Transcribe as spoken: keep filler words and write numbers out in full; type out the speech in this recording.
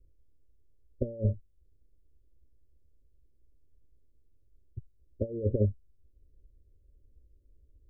اه ايوه فاهم.